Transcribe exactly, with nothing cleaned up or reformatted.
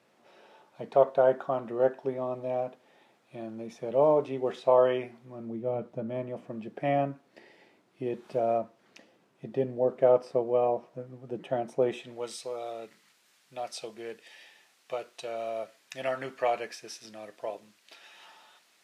I talked to Icon directly on that, and they said, oh gee, we're sorry, when we got the manual from Japan, it uh, it didn't work out so well. The, the translation was uh, not so good, but uh, in our new products this is not a problem.